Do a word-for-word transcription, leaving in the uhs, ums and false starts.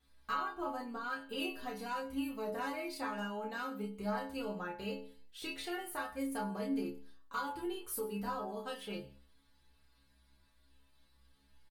આ ભવનમાં એક હજારથી વધારે શાળાઓના વિદ્યાર્થીઓ માટે શિક્ષણ સાથે સંબંધિત આધુનિક સુવિધાઓ હશે.